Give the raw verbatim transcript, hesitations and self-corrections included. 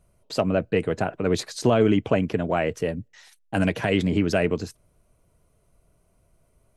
some of their bigger attacks, but they were slowly plinking away at him. And then occasionally he was able to